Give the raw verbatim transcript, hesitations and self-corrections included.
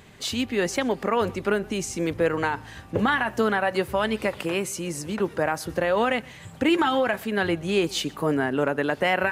E siamo pronti, prontissimi per una maratona radiofonica che si svilupperà su tre ore. Prima ora fino alle dieci con l'Ora della Terra